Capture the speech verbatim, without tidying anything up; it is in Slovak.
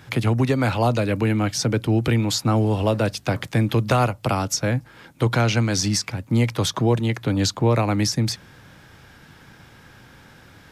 Keď ho budeme hľadať a budeme mať k sebe tú úprimnú snahu hľadať, tak tento dar práce dokážeme získať. Niekto skôr, niekto neskôr, ale myslím si,